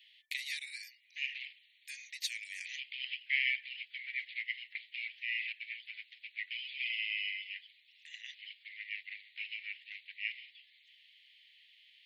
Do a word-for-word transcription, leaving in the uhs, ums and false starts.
Que ya te han dicho algo ya, ¿no? Que todos los que han venido por aquí siempre están y ya tenía los teléfonos duplicados y eso. Todos los que han venido preguntaban a ver si los teníamos.